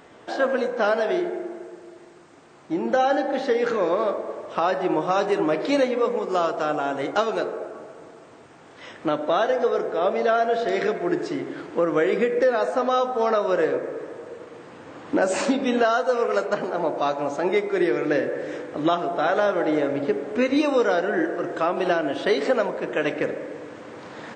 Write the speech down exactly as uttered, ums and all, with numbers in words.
அஷ்ரஃப் அலி தானவி இந்த ஆளுக்கு ஷேக்கும் ஹாஜி முஹாஜிர் மக்கி ரஹிமஹுல்லாஹ் தஆலா அலை அவங்க. நான் பாருங்க, ஒரு காமிலான ஷேகை பிடிச்சி ஒரு வழிகிட்டு ரசமா போன ஒரு நசீபில்லாதவர்களை தான் நம்ம பார்க்கணும். சங்கைக்குரியவர்களே, அல்லாஹு தஆலாவுடைய மிகப்பெரிய ஒரு அருள், ஒரு காமிலான ஷேக் நமக்கு கிடைக்கிறது.